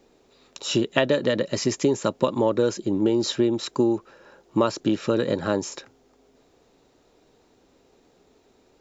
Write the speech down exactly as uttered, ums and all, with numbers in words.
She added that the existing support models in mainstream schools must be further enhanced.